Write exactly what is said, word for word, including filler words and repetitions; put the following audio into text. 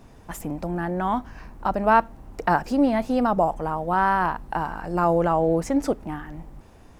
ตัดสินตรงนั้นเนาะเอาเป็นว่าพี่มีหน้าที่มาบอกเราว่าเราเราสิ้นสุดงาน